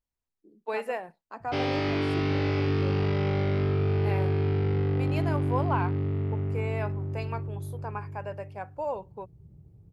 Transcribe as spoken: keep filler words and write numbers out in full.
Pois Acaba, é. acaba nem conseguindo ter. É. Menina, eu vou lá, porque eu tenho uma consulta marcada daqui a pouco.